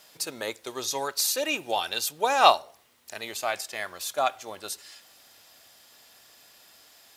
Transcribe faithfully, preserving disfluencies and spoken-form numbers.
to make the Resort City one as well. N E O Side Tamara Scott joins us.